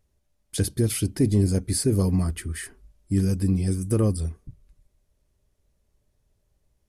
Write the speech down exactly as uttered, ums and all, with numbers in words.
Przez pierwszy tydzień zapisywał Maciuś, ile dni jest w drodze.